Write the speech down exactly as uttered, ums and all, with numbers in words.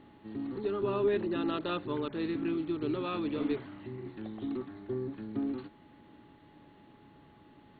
You know about it, Janata from a trade review to know about